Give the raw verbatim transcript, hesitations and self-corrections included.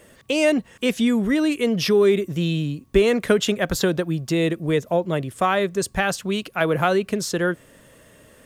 And if you really enjoyed the band coaching episode that we did with Alt ninety-five this past week, I would highly consider